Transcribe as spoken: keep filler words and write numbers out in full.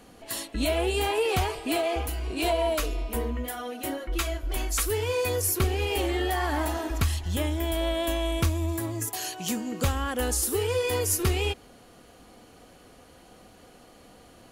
Yeah, yeah, yeah, yeah, yeah. You know you give me sweet, sweet love. Yes, you got a sweet, sweet